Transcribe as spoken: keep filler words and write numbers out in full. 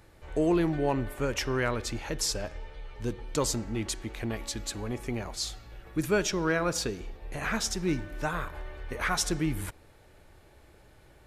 all-in-one virtual reality headset that doesn't need to be connected to anything else. With virtual reality, it has to be that. It has to be